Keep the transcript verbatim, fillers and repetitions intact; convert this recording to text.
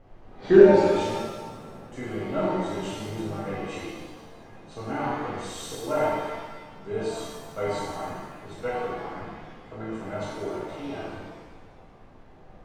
Transition to the number position using my data sheet. So now I can select this baseline, this vector line, coming from S four to T N,